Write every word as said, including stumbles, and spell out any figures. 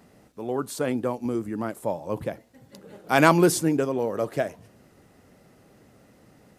The Lord's saying, don't move, you might fall. Okay. And I'm listening to the Lord. Okay.